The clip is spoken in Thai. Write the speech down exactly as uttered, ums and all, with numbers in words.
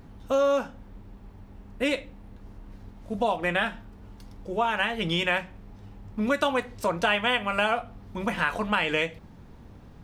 เออนี่กูบอกเลยนะกูว่านะอย่างนี้นะมึงไม่ต้องไปสนใจแม่งมันแล้วมึงไปหาคนใหม่เลย